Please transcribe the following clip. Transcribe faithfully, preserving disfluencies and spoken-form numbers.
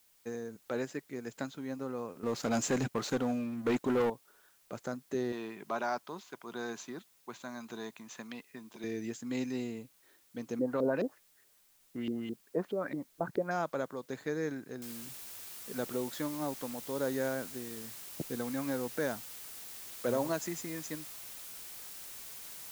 eh, parece que le están subiendo lo- los aranceles por ser un vehículo bastante barato, se podría decir. Cuestan entre quince mil, entre diez mil y veinte mil dólares. Y esto eh, más que nada para proteger el, el- la producción automotora ya de, de la Unión Europea. Pero aún así siguen siendo